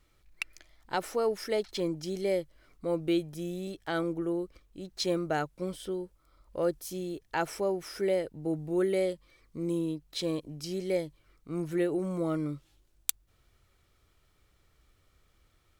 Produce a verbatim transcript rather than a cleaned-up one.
Afuɛ-uflɛcɛndi mɔbɛdi anglo icɛnbakунso ɔti afuɛ-uflɛbobo ni cɛndi uvlɛ umuɔnu.